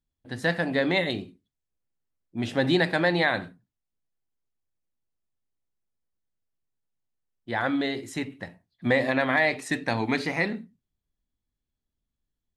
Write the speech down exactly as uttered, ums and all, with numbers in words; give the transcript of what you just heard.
انت سكن جامعي، مش مدينة كمان يعني. يا عم ستة، ما انا معاك ستة اهو، ماشي حلو.